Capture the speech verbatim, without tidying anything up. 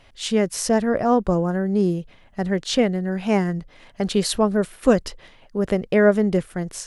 She had set her elbow on her knee and her chin in her hand, and she swung her foot with an air of indifference.